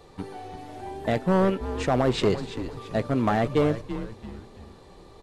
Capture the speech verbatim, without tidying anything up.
এখন সময় শেষ, এখন মায়াকে